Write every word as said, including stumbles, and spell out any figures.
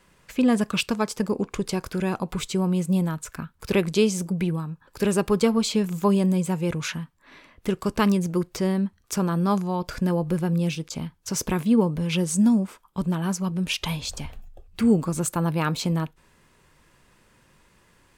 Chwilę zakosztować tego uczucia, które opuściło mnie znienacka, które gdzieś zgubiłam, które zapodziało się w wojennej zawierusze. Tylko taniec był tym, co na nowo tchnęłoby we mnie życie, co sprawiłoby, że znów odnalazłabym szczęście. Długo zastanawiałam się nad